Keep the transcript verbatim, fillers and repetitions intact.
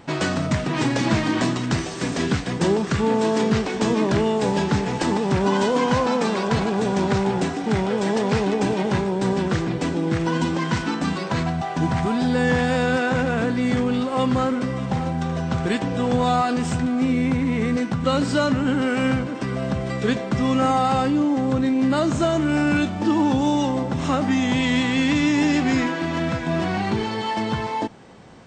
ردوا عن سنين الضجر، ردوا لعيون النظر، ردوا حبيبي